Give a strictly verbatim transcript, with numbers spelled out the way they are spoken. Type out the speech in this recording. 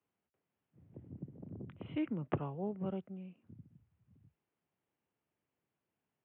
фильмы про оборотней